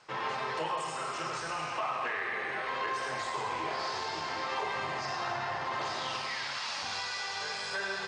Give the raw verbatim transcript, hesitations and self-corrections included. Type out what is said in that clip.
Todas sus canciones serán parte de esta historia.